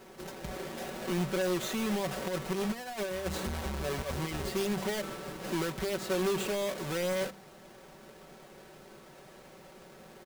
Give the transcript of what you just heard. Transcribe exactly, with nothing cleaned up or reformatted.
introducimos por primera vez en el dos mil cinco lo que es el uso de